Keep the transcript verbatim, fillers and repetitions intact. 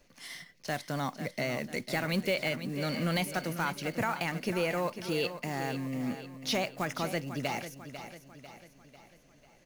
Certo, no, certo, eh, no. chiaramente eh, non, non è stato facile, però è anche vero che ehm, c'è qualcosa di diverso.